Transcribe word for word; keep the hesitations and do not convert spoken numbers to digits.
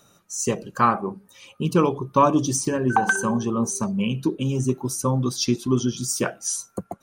se aplicável, interlocutório de sinalização de lançamento em execução dos títulos judiciais.